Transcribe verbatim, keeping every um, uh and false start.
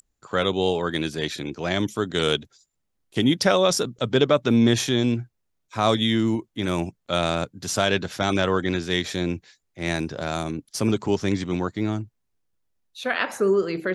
credible organization, Glam for Good. Can you tell us a, a bit about the mission, how you, you know, uh, decided to found that organization, and um, some of the cool things you've been working on? Sure, absolutely. For